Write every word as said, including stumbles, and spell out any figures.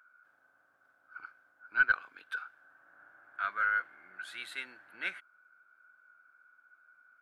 Na, doch, Mittag. Aber Sie sind nicht